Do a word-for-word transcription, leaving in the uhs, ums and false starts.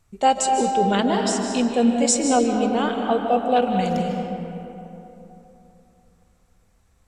Les autoritats otomanes intentessin eliminar el poble armeni.